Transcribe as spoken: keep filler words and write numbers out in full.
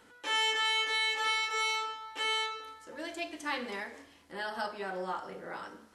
So really take the time there, and that'll help you out a lot later on.